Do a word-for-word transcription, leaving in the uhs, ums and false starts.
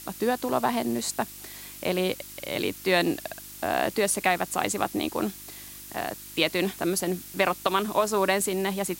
työtulovähennystä, eli, eli työn, työssä käyvät saisivat niin kuin, tietyn tämmöisen verottoman osuuden sinne, ja sitten